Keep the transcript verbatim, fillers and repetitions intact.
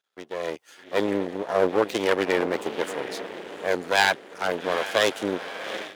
every day, and you are working every day to make a difference. And that I want to thank you